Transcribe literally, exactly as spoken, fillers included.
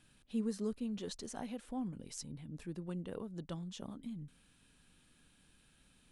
He was looking just as I had formerly seen him through the window of the Donjon Inn.